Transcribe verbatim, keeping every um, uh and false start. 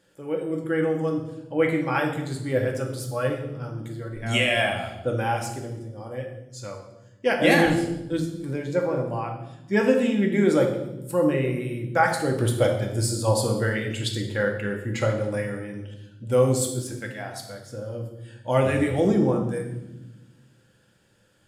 The, with Great Old One, Awakened Mind could just be a heads-up display um, because you already have yeah. the, the mask and everything on it. So, yeah, yeah. There's, there's, there's definitely a lot. The other thing you could do is, like, from a backstory perspective, this is also a very interesting character if you're trying to layer in those specific aspects of, are they the only one that